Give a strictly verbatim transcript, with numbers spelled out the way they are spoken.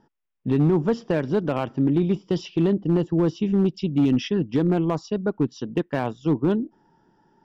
Lnuba-s terza-d ɣer temlilit taseklant n At Wasif mi tt-id-yenced Ǧamal Laseb akked Ṣeddiq Iɛeẓẓugen.